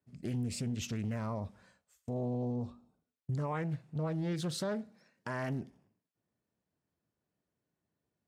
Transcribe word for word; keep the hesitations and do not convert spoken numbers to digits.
in this industry now for nine, nine years or so. And